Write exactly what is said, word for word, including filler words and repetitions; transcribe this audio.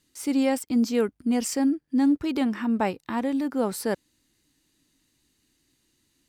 Serious injured नेर्सोन नों फैदों हामबाय आरो लोगोआव सोर?